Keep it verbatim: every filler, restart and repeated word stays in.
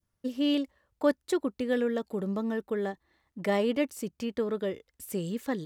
ഡൽഹിയിൽ കൊച്ചുകുട്ടികളുള്ള കുടുംബങ്ങൾക്കുള്ള guided city ടൂറുകൾ safe അല്ല.